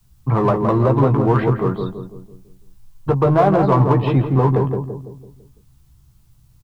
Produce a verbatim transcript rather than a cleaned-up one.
are like malevolent worshippers. The bananas on which she floated